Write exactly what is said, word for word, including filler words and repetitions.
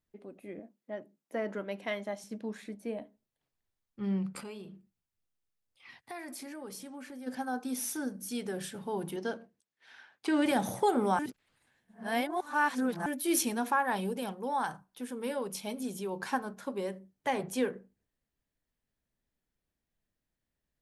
一部剧，再再准备看一下《西部世界》。嗯，可以。但是其实我《西部世界》看到第四季的时候，我觉得就有点混乱。哎，它就是剧情的发展有点乱，就是没有前几季我看的特别带劲儿。